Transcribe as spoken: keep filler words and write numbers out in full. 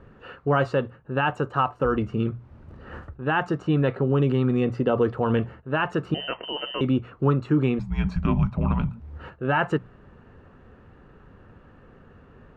where I said, that's a top thirty team. That's a team that can win a game in the N C double A tournament. That's a team that can maybe win two games in the N C double A tournament. That's a